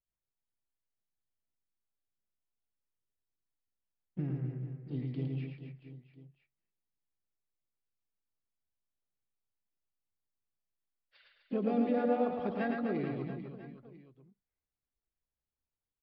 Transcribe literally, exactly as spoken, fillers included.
Hmm, ilginç. Ya ben bir ara paten kayıyordum.